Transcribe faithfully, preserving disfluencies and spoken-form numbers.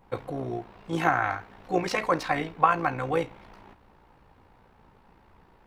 เดี๋ยวกูนี่ห่ากูไม่ใช่คนใช้บ้านมันนะเว้ย